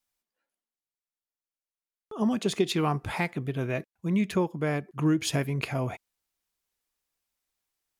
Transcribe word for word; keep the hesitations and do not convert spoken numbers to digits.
I might just get you to unpack a bit of that. When you talk about groups having cohesion,